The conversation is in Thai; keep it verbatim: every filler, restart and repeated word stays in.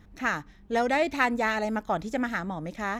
ค่ะแล้วได้ทานยาอะไรมาก่อนที่จะมาหาหมอไหมคะ